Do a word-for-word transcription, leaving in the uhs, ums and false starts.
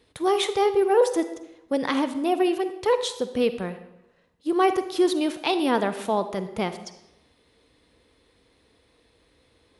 Why should I be roasted when I have never even touched the paper? You might accuse me of any other fault than theft.